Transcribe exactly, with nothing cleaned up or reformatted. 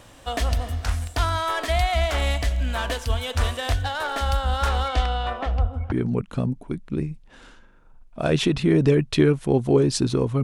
And would come quickly. I should hear their tearful voices over